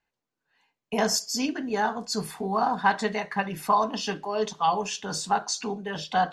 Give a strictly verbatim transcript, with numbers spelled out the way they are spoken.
Erst sieben Jahre zuvor hatte der kalifornische Goldrausch das Wachstum der Stadt